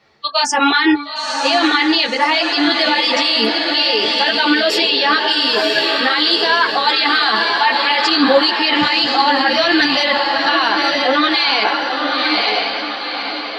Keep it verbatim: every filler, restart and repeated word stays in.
का सम्मान एवं माननीय विधायक इंदु तिवारी जी के कर कमलों से यहाँ की नाली का और यहाँ पर प्राचीन बूढ़ी खेर माई और हरदौल मंदिर का उन्होंने